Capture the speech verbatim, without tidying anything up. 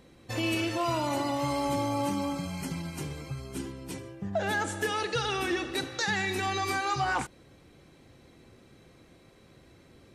Este orgullo que tengo no me lo vas.